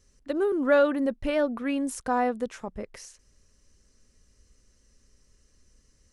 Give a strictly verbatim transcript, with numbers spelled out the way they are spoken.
The moon rode in the pale green sky of the tropics.